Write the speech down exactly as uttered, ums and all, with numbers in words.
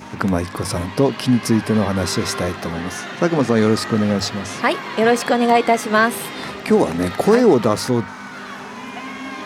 佐久間一子さんと木についての話をしたいと思います。佐久間さん、よろしくお願いします。はい、よろしくお願いいたします。今日はね、声を出そう